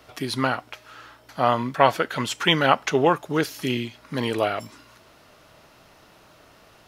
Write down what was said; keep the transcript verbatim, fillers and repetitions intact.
these mapped. Um, Prophet comes pre-mapped to work with the Mini Lab.